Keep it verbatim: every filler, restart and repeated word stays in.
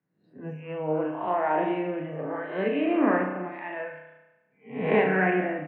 Most people, what does Colorado do? Does it want to know the game, or is someone kind of getting ready to